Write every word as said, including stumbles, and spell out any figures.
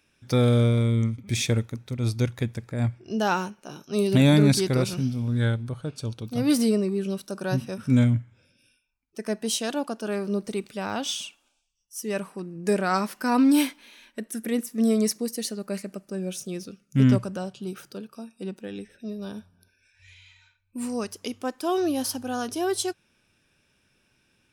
Это пещера, которая с дыркой такая. Да, да. Ну, и я несколько раз видел, я бы хотел туда. Я везде их вижу на фотографиях. Да. Такая пещера, у которой внутри пляж, сверху дыра в камне. Это, в принципе, в нее не спустишься, только если подплывешь снизу. Mm. И то, когда отлив только, или прилив, не знаю. Вот, и потом я собрала девочек.